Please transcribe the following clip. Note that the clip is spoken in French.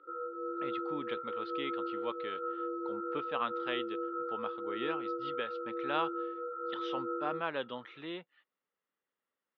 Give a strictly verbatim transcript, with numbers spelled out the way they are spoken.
Et du coup, Jack McCloskey, quand il voit que qu'on peut faire un trade pour Maguire, il se dit, bah, ce mec-là, il ressemble pas mal à Dantley.